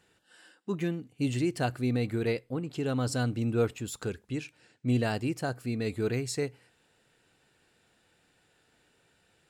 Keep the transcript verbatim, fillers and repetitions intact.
Bugün Hicri takvime göre on iki Ramazan bin dört yüz kırk bir, miladi takvime göre ise